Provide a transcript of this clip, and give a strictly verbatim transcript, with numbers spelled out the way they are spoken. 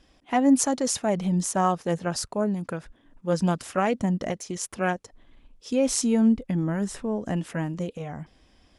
Having satisfied himself that Raskolnikov was not frightened at his threat, he assumed a mirthful and friendly air.